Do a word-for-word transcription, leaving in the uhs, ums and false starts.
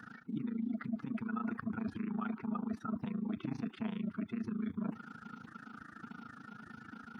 you know, you can think of another composer who might come up with something which is a change, which is a movement.